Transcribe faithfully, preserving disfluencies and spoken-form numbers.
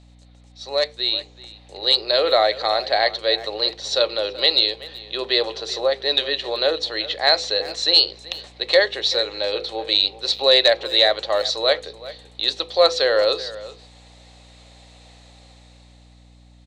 Select the Link Node icon to activate the Link to Subnode menu. You will be able to select individual nodes for each asset and scene. The character set of nodes will be displayed after the avatar is selected. Use the plus arrows